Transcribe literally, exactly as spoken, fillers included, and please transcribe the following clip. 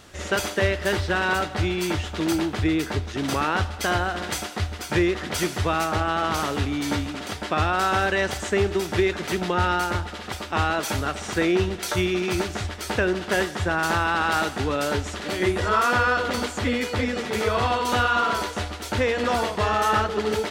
Essa terra já visto verde mata, verde vale, parecendo verde mar, as nascentes, tantas águas, reinados que fiz violas, renovado